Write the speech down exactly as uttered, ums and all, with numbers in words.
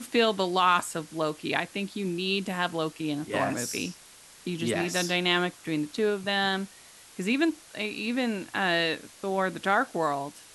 feel the loss of Loki. I think you need to have Loki in a yes. Thor movie. You just yes. need the dynamic between the two of them. Because even even uh, Thor: The Dark World,